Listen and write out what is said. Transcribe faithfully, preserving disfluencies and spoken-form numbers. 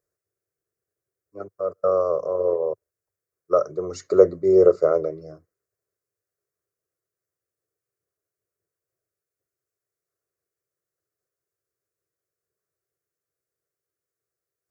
يا نهار! آه، آه، لأ دي مشكلة كبيرة فعلًا يعني.